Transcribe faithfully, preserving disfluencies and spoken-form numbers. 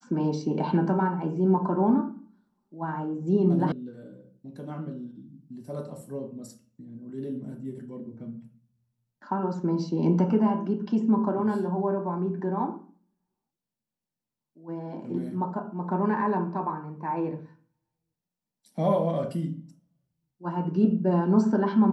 ماشي، إحنا طبعًا عايزين مكرونة وعايزين لحمة. أعمل ممكن أعمل لثلاث أفراد مثلا، يعني قولي لي المقادير برضو كاملة. خلاص ماشي، أنت كده هتجيب كيس مكرونة اللي ماشي هو أربعمية جرام، تمام. ومكرونة قلم طبعًا أنت عارف، اه اه اكيد. وهتجيب نص لحمة